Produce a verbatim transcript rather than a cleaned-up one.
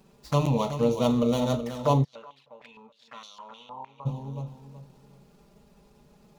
somewhat resembling a trumpet sound.